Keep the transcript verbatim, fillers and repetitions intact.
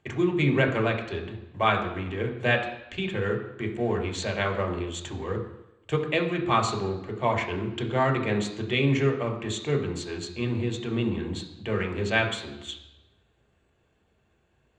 It will be recollected by the reader that Peter, before he set out on his tour, took every possible precaution to guard against the danger of disturbances in his dominions during his absence.